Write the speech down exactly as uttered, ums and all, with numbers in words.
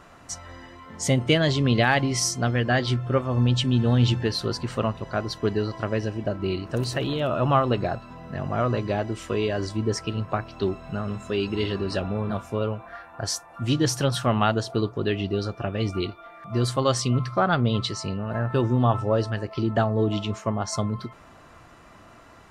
centenas de milhares, na verdade, provavelmente milhões de pessoas que foram tocadas por Deus através da vida dele. Então isso aí é, é o maior legado, né? O maior legado foi as vidas que ele impactou. Não, não foi a Igreja Deus e Amor, não foram as vidas transformadas pelo poder de Deus através dele. Deus falou assim muito claramente, assim, não é que eu ouvi uma voz, mas aquele download de informação muito